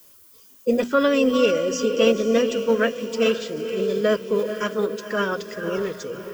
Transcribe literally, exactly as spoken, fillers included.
In the following years, he gained a notable reputation in the local avant-garde community.